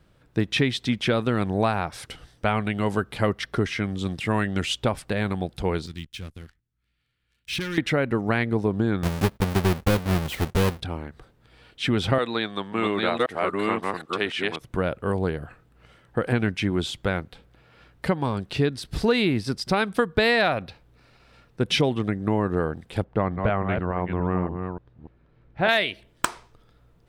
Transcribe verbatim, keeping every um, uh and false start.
They chased each other and laughed, bounding over couch cushions and throwing their stuffed animal toys at each other. Sherry tried to wrangle them in and whip them to their bedrooms for bedtime. She was hardly in the mood after her confrontation with Brett earlier. Her energy was spent. "Come on, kids, please, it's time for bed." The children ignored her and kept on bounding around the room. "Hey,